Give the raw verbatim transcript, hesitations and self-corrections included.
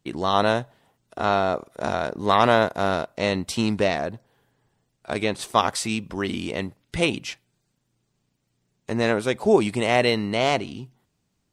Lana, uh, uh, Lana uh, and Team Bad against Foxy, Brie, and Paige. And then it was like, cool, you can add in Natty